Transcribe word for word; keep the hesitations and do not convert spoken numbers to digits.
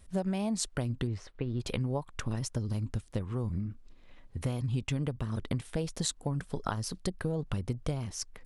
The man sprang to his feet and walked twice the length of the room. Then he turned about and faced the scornful eyes of the girl by the desk.